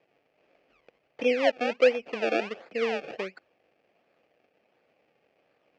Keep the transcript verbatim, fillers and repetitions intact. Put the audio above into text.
Привет, мы тоже тебя рады слышать.